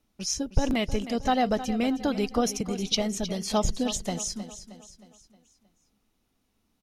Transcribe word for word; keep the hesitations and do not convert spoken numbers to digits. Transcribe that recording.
permette il totale abbattimento dei costi di licenza del software stesso.